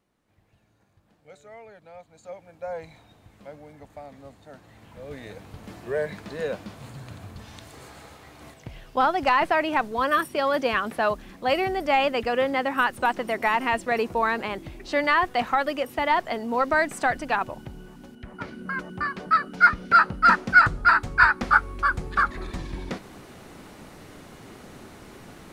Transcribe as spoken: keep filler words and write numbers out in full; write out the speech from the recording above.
Well, it's early enough and it's opening day. Maybe we can go find another turkey. Oh yeah. You ready? Yeah. Well, the guys already have one Osceola down, so later in the day they go to another hot spot that their guide has ready for them, and sure enough, they hardly get set up and more birds start to gobble.